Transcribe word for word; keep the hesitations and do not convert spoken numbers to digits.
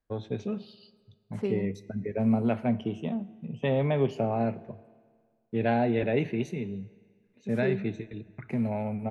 esos, a que Sí. expandieran más la franquicia. Ese me gustaba harto. Y era, y era difícil, ese era Sí. difícil porque no, no